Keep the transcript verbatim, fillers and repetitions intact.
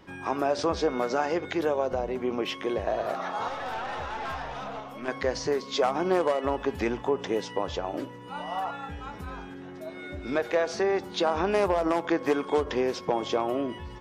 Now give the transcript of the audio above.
हम ऐसों से मज़ाहिब की रवादारी भी मुश्किल है। मैं कैसे चाहने वालों के दिल को ठेस पहुंचाऊं, मैं कैसे चाहने वालों के दिल को ठेस पहुंचाऊं।